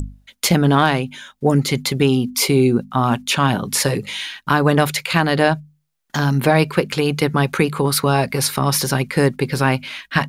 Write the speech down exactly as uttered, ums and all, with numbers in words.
Tim and I wanted to be to our child. So I went off to Canada um, very quickly, did my pre-course work as fast as I could because I had